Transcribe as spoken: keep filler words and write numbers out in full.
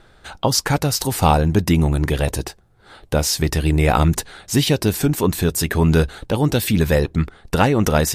aus katastrophalen Bedingungen gerettet. Das Veterinäramt sicherte fünfundvierzig Hunde, darunter viele Welpen, dreiunddreißig